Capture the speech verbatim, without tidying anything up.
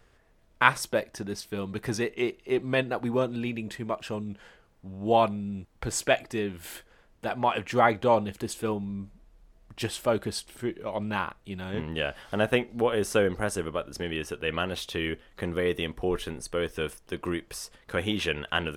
aspect to this film, because it, it, it meant that we weren't leaning too much on one perspective that might have dragged on if this film just focused on that, you know? Mm, yeah, and I think what is so impressive about this movie is that they managed to convey the importance both of the group's cohesion and of